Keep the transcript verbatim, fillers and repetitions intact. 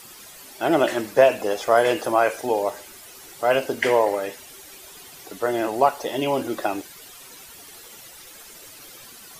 I'm going to embed this right into my floor, right at the doorway, to bring in luck to anyone who comes.